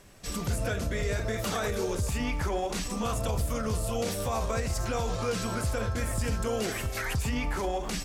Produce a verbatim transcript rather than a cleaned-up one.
Du bist ein B R B-Freilos, Tico, du machst auch Philosoph, aber ich glaube, du bist ein bisschen doof, Tico.